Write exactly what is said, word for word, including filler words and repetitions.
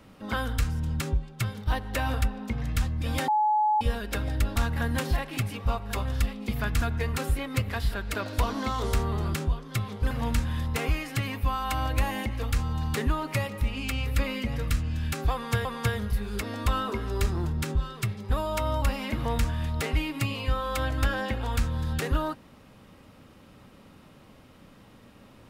Uh, Ada, me and Ada. I cannot shake it up. If I talk, then go see me cash shut up. Oh no, no, they easily forget. They no get the fate. From man to tomorrow, no way home. They leave me on my own. They no.